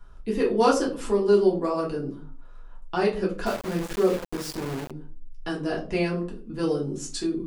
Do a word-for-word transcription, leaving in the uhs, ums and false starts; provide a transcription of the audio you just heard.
If it wasn't for little Rawdon, I'd have cut my throat this morning, and that damned villain's too.